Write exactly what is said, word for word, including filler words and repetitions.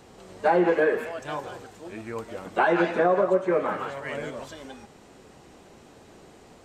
David who? Talbot. David Talbot, what's your name?